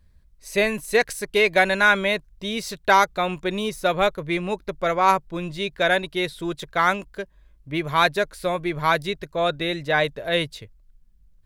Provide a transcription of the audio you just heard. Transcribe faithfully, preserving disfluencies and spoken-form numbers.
Sensex के गणनामे तीसटा कम्पनीसभक विमुक्त प्रवाह पूँजीकरण के सूचकाङ्क विभाजक सँ विभाजित कऽ देल जाइत अछि।